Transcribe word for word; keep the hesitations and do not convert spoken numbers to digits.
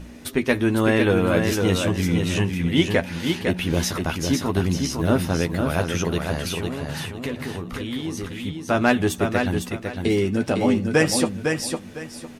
Spectacle de Noël, spectacle de Noël à destination, à destination du, du, du jeune public. Et puis bah, c'est reparti pour deux mille dix-neuf avec voilà, toujours des créations, quelques reprises et puis pas mal de spectacles. Et notamment une belle surprise.